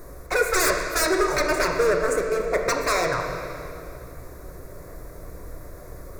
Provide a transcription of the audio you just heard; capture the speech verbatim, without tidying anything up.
ไอ้สัตว์แฟนที่มึงคบมาสามปีกับกูสิบปีปกป้องแฟนเหรอ